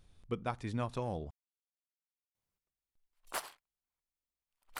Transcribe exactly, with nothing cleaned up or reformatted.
But that is not all.